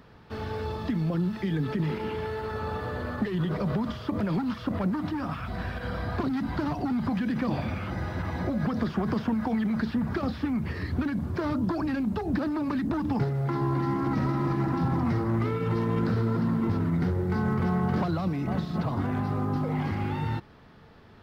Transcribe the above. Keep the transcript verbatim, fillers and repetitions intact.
Timan ilang kini. Ngaynig abot sa panahon sa panudya. Pangitaon ko yun ikaw. O watas-watason kong imong kasing-kasing na nagtago ni ng dughan ng malibuto. Palami is time.